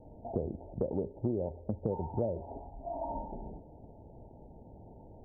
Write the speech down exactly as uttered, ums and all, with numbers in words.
states, but with real instead of break.